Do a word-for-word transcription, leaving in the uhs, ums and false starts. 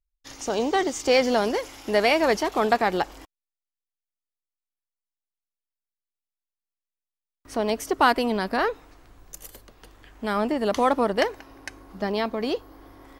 So இந்த ஸ்டேஜில் வந்து இந்த வேக வச்சா கொண்டக்கடலை. ஸோ நெக்ஸ்ட்டு பார்த்தீங்கன்னாக்கா நான் வந்து இதில் போட போகிறது தனியா பொடி,